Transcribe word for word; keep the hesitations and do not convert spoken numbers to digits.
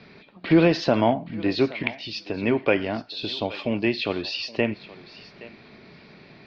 Plus récemment, des occultistes néo-païens se sont fondés sur le système.